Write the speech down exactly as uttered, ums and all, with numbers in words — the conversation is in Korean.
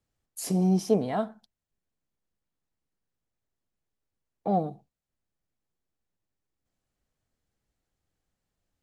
진심이야? 어.